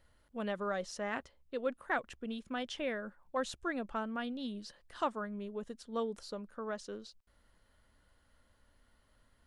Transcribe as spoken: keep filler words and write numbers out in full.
Whenever I sat, it would crouch beneath my chair or spring upon my knees, covering me with its loathsome caresses.